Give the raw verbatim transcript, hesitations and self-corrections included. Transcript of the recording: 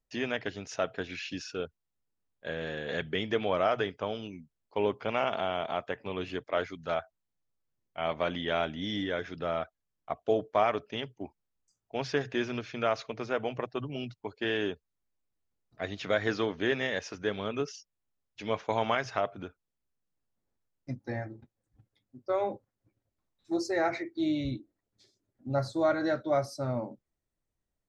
né, que a gente sabe que a justiça é, é bem demorada, então colocando a, a a tecnologia para ajudar a avaliar ali, ajudar a poupar o tempo, com certeza no fim das contas é bom para todo mundo, porque a gente vai resolver, né, essas demandas de uma forma mais rápida. Entendo. Então, você acha que na sua área de atuação